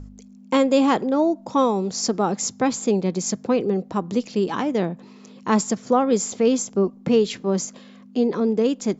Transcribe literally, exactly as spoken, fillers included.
And they had no qualms about expressing their disappointment publicly either, as the florist's Facebook page was inundated